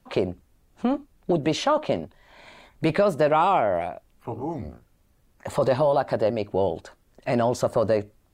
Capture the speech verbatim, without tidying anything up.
shocking. Hmm? Would be shocking. Because there are... Uh, for whom? For the whole academic world. And also for the